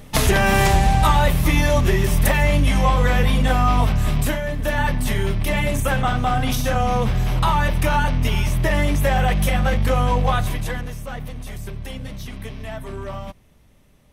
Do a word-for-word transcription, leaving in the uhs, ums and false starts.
I feel this pain, you already know. Turn that to gains, let my money show. I've got these things that I can't let go. Watch me turn this life into something that you could never own.